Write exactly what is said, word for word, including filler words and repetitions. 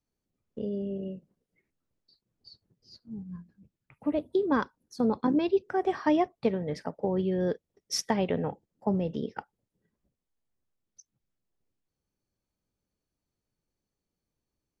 えー、そうなんだ。これ今、そのアメリカで流行ってるんですか？こういうスタイルのコメディが。